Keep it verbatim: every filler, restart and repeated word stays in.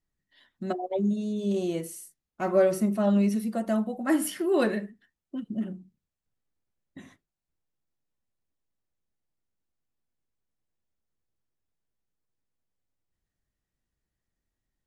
Mas agora você me falando isso, eu fico até um pouco mais segura.